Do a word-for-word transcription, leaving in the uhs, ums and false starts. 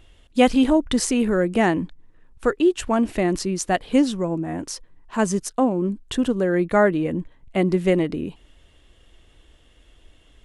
Yet he hoped to see her again, for each one fancies that his romance has its own tutelary guardian and divinity.